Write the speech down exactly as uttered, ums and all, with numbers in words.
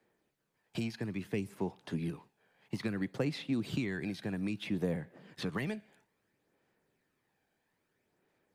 He's going to be faithful to you. He's going to replace you here, and he's going to meet you there. I said, Raymond,